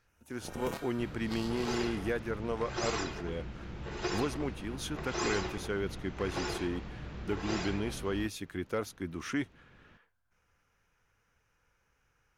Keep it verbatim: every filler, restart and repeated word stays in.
о неприменении ядерного оружия. Возмутился такой антисоветской позицией до глубины своей секретарской души